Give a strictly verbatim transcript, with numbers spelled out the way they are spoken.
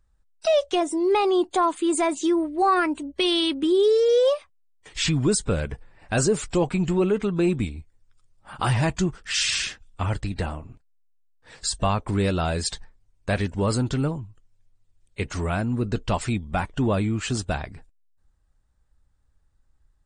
Take as many toffees as you want, baby, she whispered, as if talking to a little baby. I had to shh Aarti down. Spark realized that it wasn't alone. It ran with the toffee back to Ayush's bag.